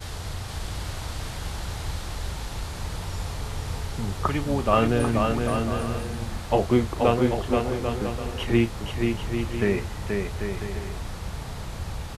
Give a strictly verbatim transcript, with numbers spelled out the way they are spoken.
음, 그리고 나는 나는 나는 어, 그 나는 나는 나는 캐릭 캐릭 캐릭 네 네 네